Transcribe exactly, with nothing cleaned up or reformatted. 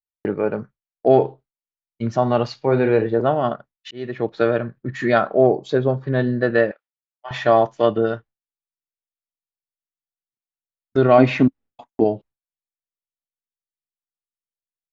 Varım. O insanlara spoiler vereceğiz ama şeyi de çok severim. Üçü yani o sezon finalinde de aşağı atladı. The Russian Basketball.